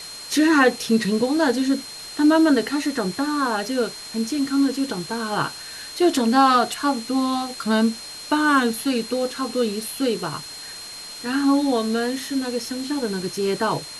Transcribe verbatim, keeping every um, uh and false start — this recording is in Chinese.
其实还挺成功的，就是他慢慢的开始长大，就很健康的就长大了，就长到差不多可能半岁多，差不多一岁吧。然后我们是那个乡下的那个街道。